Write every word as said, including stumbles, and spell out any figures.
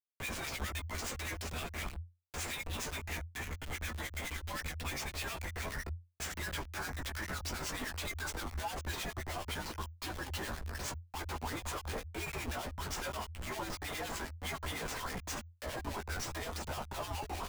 This is a threat with stamps dot com. Seamless connectivity between every major marketplace and shopping cart. Schedule package pickups and see your cheapest and fastest shipping options from different carriers. With the rates up to eighty-nine percent off U S P S and U P S rates. And with the stamps dot com mobile